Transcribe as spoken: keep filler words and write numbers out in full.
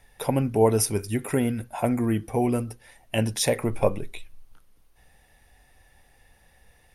Common borders with Ukraine, Hungary, Poland and the Czech Republic.